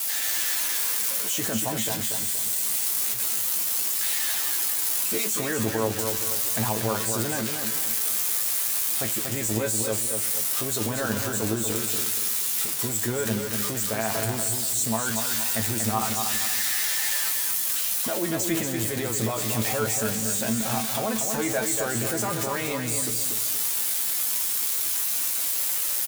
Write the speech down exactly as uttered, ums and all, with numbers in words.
she can function. It's weird, the world and how it works, isn't it? Like these lists of who's a winner and who's a loser, who's good and who's bad, who's smart and who's not. Now, we've been speaking in these videos about comparisons, and uh, I wanted to tell you that story because our brains